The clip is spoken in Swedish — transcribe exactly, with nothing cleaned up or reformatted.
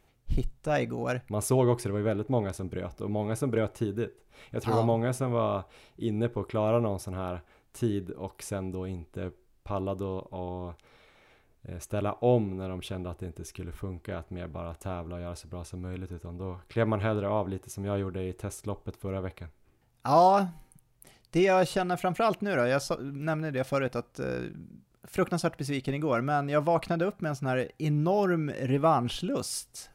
hitta igår. Man såg också, det var ju väldigt många som bröt, och många som bröt tidigt. Jag tror ja. det var många som var inne på att klara någon sån här tid och sen då inte pallade och, och ställa om när de kände att det inte skulle funka, att mer bara tävla och göra så bra som möjligt, utan då klev man hellre av lite som jag gjorde i testloppet förra veckan. Ja, det jag känner framförallt nu då, jag så, nämnde det förut att eh, fruktansvärt besviken igår, men jag vaknade upp med en sån här enorm revanschlust